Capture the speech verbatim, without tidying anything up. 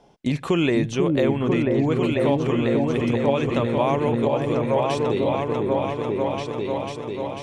Il collegio è uno dei due che coprono il Metropolitan Borough of Rochdale.